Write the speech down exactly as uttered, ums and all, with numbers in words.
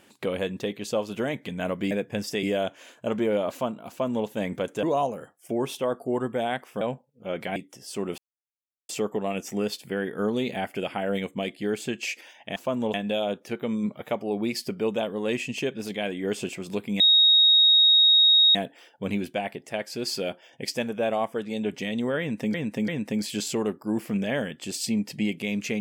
go ahead and take yourselves a drink, and that'll be at Penn State. Uh, that'll be a fun, a fun little thing. But uh, Drew Allar, four-star quarterback, from a guy sort of circled on its list very early after the hiring of Mike Yurcich, and fun little, and uh, took him a couple of weeks to build that relationship. This is a guy that Yurcich was looking at. At when he was back at Texas, uh, extended that offer at the end of January, and things and things and things just sort of grew from there. It just seemed to be a game changer